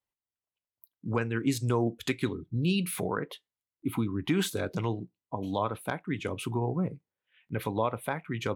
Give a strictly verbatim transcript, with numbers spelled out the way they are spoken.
when there is no particular need for it, if we reduce that, then a, a lot of factory jobs will go away. And if a lot of factory jobs